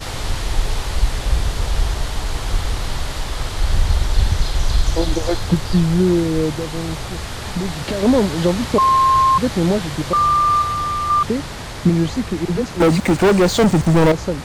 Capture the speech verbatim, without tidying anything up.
On dirait ce petit jeu d'aventure. Donc carrément, j'ai envie de faire mais moi j'étais pas... Mais je sais que Evans m'a dit que toi, Gaston, t'étais dans la salle.